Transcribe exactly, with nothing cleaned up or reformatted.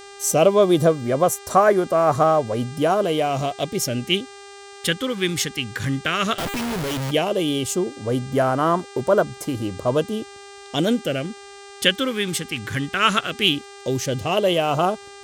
सर्वविधव्यवस्थायुताः वैद्यालयाः अपि सन्ति। चतुर्विंशतिघण्टाः अपि वैद्यालयेषु वैद्यानाम् उपलब्धिः भवति। अनन्तरं चतुर्विंशतिघण्टाः अपि औषधालयाः